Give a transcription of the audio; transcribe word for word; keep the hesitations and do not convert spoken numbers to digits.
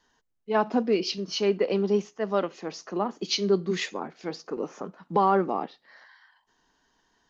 Ya tabii şimdi şeyde Emirates'te var o first class. İçinde duş var first class'ın. Bar var.